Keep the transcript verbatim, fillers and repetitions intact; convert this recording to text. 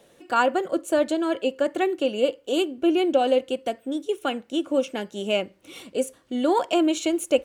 Carbon उत्सर्जन और एकत्रण के लिए एक बिलियन डॉलर के तकनीकी फंड की घोषणा की है। इस लो एमिशंस